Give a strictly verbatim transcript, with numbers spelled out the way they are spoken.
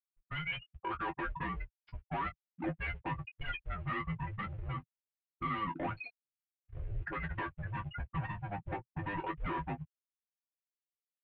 Wenn ich ja dann kann ich zu zweit auf jeden Fall das Spiel spielen werden und wenn ihr äh, euch keine Gedanken über System oder sowas macht, sondern halt ja einfach